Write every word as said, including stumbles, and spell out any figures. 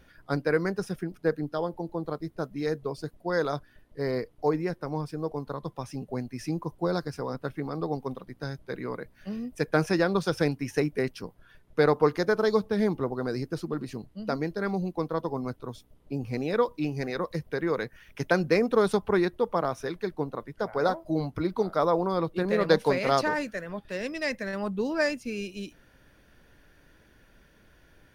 Anteriormente se, se pintaban con contratistas diez, doce escuelas. Eh, hoy día estamos haciendo contratos para cincuenta y cinco escuelas que se van a estar firmando con contratistas exteriores. Uh-huh. Se están sellando sesenta y seis techos. Pero ¿por qué te traigo este ejemplo? Porque me dijiste supervisión. Uh-huh. También tenemos un contrato con nuestros ingenieros e ingenieros exteriores que están dentro de esos proyectos para hacer que el contratista claro. pueda cumplir con cada uno de los términos del contrato. Y tenemos fechas, y tenemos términos, y tenemos due dates, y... y...